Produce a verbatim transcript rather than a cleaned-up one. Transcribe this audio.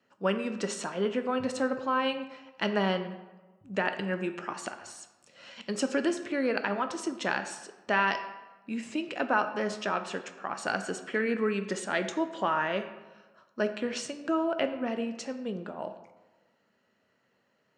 when you've decided you're going to start applying, and then that interview process. And so for this period, I want to suggest that you think about this job search process, this period where you've decided to apply, like you're single and ready to mingle.